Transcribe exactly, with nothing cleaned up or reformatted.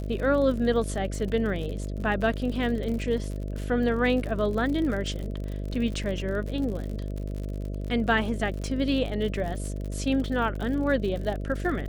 the Earl of Middlesex had been raised, by Buckingham's interest, from the rank of a London merchant to be Treasurer of England, and by his activity and address seemed not unworthy of that preferment.